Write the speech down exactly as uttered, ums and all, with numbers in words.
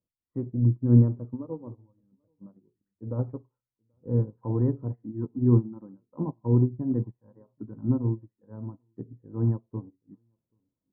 Sürekli dikine oynayan takımlar olmadı mı? Takımlar geçmişti. Daha çok e, favoriye karşı iyi, iyi oyunlar oynadı. Ama favoriyken de bir şeyler yaptığı dönemler oldu. İşte Real Madrid'de bir sezon yaptı onu.